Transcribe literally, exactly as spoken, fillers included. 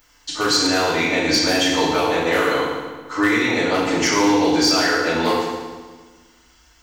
personality and his magical bow and arrow, creating an uncontrollable desire and love.